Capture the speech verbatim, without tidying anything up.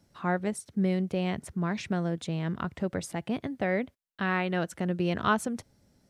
Harvest Moon Dance Marshmallow Jam October second and third. I know it's going to be an awesome time.